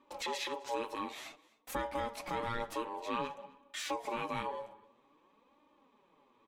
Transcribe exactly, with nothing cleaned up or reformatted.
Teşekkür eder. Fakat kanaatimce şükreder.